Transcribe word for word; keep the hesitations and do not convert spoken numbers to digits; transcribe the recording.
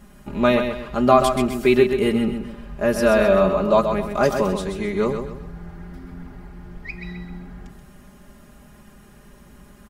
My unlock screen faded in as I uh, unlocked my iPhone, so here you go.